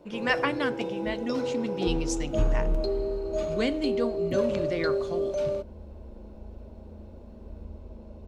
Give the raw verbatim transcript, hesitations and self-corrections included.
Thinking that? I'm not thinking that. No human being is thinking that. When they don't know you, they are cold.